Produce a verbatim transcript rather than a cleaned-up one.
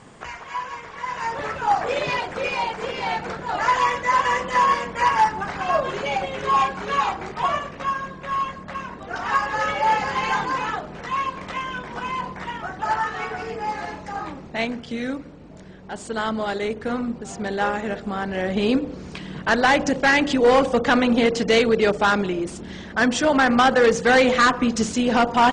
Thank you. Assalamu alaikum. Bismillahir Rahmanir Rahim. I'd like to thank you all for coming here today with your families. I'm sure my mother is very happy to see her partner